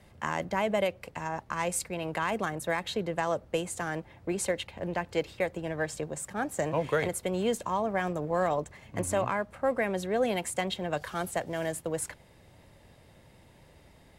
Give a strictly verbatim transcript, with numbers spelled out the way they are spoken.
Uh, diabetic uh, eye screening guidelines were actually developed based on research conducted here at the University of Wisconsin. Oh, great. And it's been used all around the world. And mm-hmm. so our program is really an extension of a concept known as the Wisconsin